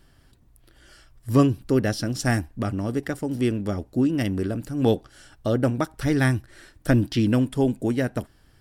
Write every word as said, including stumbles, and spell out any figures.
Vâng, tôi đã sẵn sàng, bà nói với các phóng viên vào cuối ngày mười lăm tháng một ở Đông Bắc Thái Lan, thành trì nông thôn của gia tộc